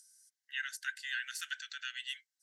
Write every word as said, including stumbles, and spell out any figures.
Nieraz taký aj na sebe to teda vidím.